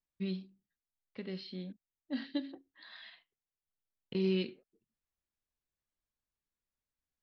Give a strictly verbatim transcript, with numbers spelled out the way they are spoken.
Oui, que des filles. Et